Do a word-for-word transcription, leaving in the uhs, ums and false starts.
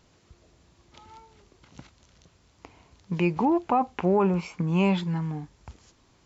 бегу по полю снежному